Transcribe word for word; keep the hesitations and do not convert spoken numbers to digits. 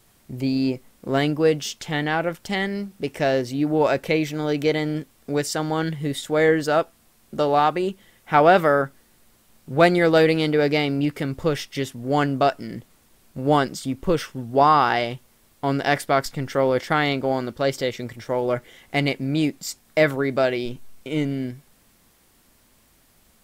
the language ten out of ten, because you will occasionally get in with someone who swears up the lobby. However, when you're loading into a game, you can push just one button once. You push Y on the Xbox controller, triangle on the PlayStation controller, and it mutes everybody in